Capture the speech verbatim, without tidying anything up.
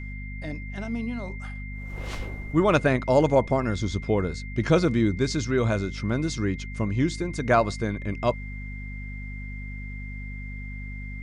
And, and I mean, you know... We want to thank all of our partners who support us. Because of you, This Is Real has a tremendous reach from Houston to Galveston and up